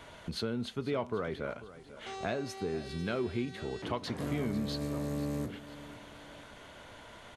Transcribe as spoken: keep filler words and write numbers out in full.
Concerns for the operator, as there's no heat or toxic fumes.